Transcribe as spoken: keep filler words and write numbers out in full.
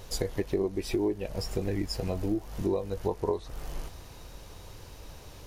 Я хотела бы сегодня остановиться на двух главных вопросах.